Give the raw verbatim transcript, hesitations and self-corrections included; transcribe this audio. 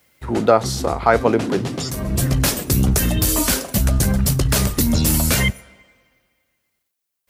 who does uh, high volume print.